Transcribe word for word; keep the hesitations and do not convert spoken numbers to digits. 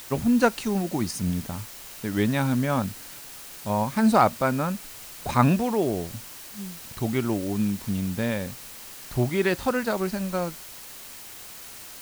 혼자 키우고 있습니다. 왜냐하면 어, 한수 아빠는 광부로 음. 독일로 온 분인데 독일에 터를 잡을 생각이